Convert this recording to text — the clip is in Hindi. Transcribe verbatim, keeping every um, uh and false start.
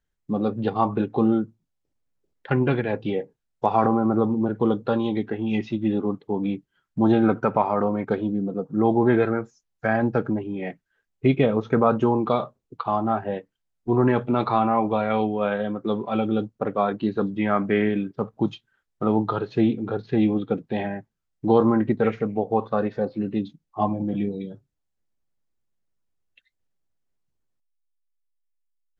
मतलब जहाँ बिल्कुल ठंडक रहती है। पहाड़ों में मतलब मेरे को लगता नहीं है कि कहीं एसी की जरूरत होगी। मुझे नहीं लगता पहाड़ों में कहीं भी, मतलब लोगों के घर में फैन तक नहीं है। ठीक है, उसके बाद जो उनका खाना है, उन्होंने अपना खाना उगाया हुआ है, मतलब अलग अलग प्रकार की सब्जियां, बेल, सब कुछ, मतलब वो घर से ही घर से यूज करते हैं। गवर्नमेंट की तरफ से बहुत सारी फैसिलिटीज हमें मिली हुई है।